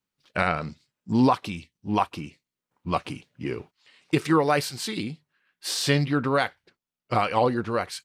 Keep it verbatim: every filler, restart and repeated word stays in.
Um, lucky, lucky, lucky you. If you're a licensee, send your direct, uh, all your directs